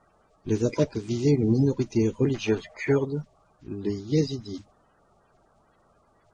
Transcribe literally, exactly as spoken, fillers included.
Les attaques visaient une minorité religieuse kurde, les Yézidis.